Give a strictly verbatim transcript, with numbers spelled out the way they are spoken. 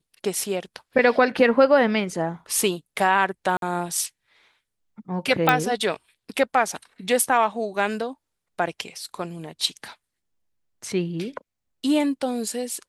que es cierto. Pero cualquier juego de mesa. Sí, cartas. ¿Qué Ok. pasa yo? ¿Qué pasa? Yo estaba jugando parqués con una chica Sí. y entonces